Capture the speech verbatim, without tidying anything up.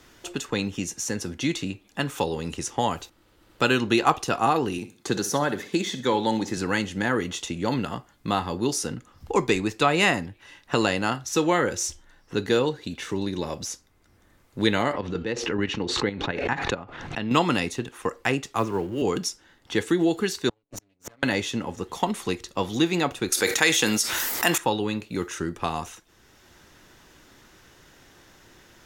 between his sense of duty and following his heart. But it'll be up to Ali to decide if he should go along with his arranged marriage to Yomna, Maha Wilson, or be with Diane, Helena Sawaris, the girl he truly loves. Winner of the Best Original Screenplay Actor and nominated for eight other awards, Jeffrey Walker's film is an examination of the conflict of living up to expectations and following your true path.